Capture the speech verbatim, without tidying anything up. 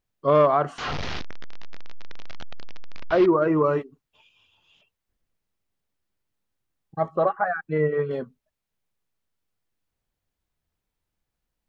اه عارف. ايوه ايوه ايوه. انا بصراحه يعني